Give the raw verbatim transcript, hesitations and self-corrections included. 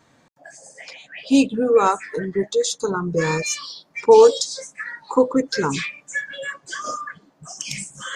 He grew up in British Columbia's Port Coquitlam.